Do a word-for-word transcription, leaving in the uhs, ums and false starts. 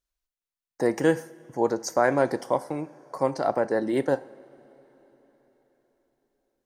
Der Griff wurde zweimal getroffen, konnte aber der Leber